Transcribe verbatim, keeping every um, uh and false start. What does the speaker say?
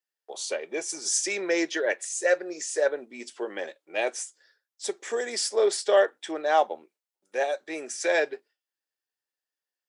we'll say. This is a C major at seventy-seven beats per minute, and that's it's a pretty slow start to an album. That being said,